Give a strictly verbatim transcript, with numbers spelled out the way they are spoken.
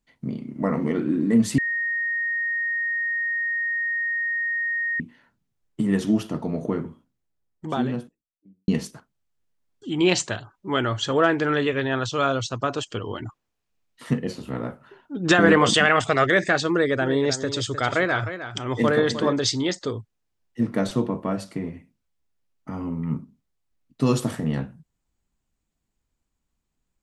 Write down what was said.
Mi- bueno, el- en sí, y les gusta como juego. Soy una Vale. esta. Iniesta. Bueno, seguramente no le llegue ni a la suela de los zapatos, pero bueno. Eso es verdad. Ya Pero veremos, ya veremos cuando crezcas, hombre, que también Iniesta ha hecho su carrera. A lo el, mejor ca- eres tú Andrés Iniesto. el caso, papá, es que am, todo está genial.